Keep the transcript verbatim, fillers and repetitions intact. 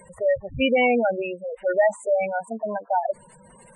for, for feeding or they're using it for resting or something like that.